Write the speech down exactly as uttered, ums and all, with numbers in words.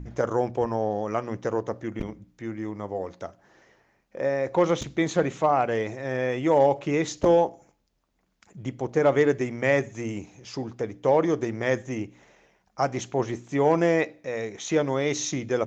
interrompono, l'hanno interrotta più di, più di una volta. Eh, cosa si pensa di fare? Eh, io ho chiesto di poter avere dei mezzi sul territorio, dei mezzi a disposizione, eh, siano essi della